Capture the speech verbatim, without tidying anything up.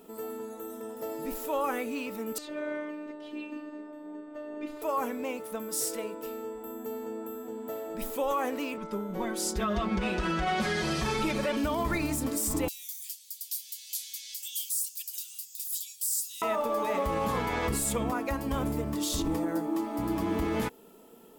Before I even turn the key, before I make the mistake, before I lead with the worst of me, give them no reason to stay. Step away, so I got nothing to share.